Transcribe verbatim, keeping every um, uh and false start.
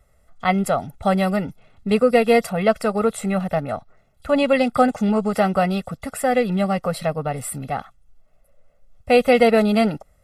안정, 번영은 미국에게 전략적으로 중요하다며 토니 블링컨 국무부 장관이 곧 특사를 임명할 것이라고 말했습니다. 페이텔 대변인은